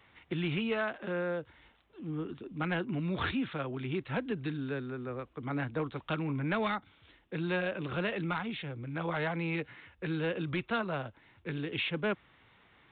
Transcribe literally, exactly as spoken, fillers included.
اللي هي آه معناها مخيفة، واللي هي تهدد معناها دولة القانون، من نوع الغلاء المعيشة، من نوع يعني البطالة، الشباب